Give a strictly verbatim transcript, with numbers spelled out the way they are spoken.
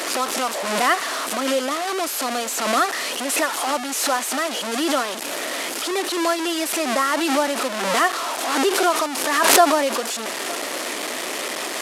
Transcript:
सत्र हुँदा मैले लामो समयसम्म यसलाई अविश्वासमा हेरिरहेँ, किनकि मैले यसले दाबी गरेको भन्दा अधिक रकम प्राप्त गरेको थिएँ।